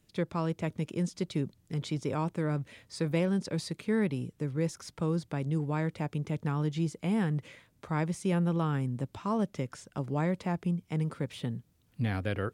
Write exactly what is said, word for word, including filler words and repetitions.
Polytechnic Institute, and she's the author of Surveillance or Security, The Risks Posed by New Wiretapping Technologies, and Privacy on the Line, The Politics of Wiretapping and Encryption. Now, that are